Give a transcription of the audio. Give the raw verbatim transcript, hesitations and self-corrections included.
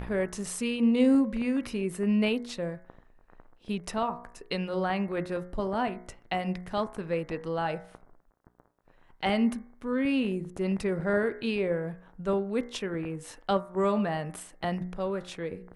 her to see new beauties in nature. He talked in the language of polite and cultivated life, and breathed into her ear the witcheries of romance and poetry.